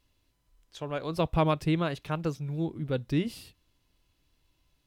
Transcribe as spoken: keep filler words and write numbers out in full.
schon bei uns auch ein paar Mal Thema, ich kannte es nur über dich.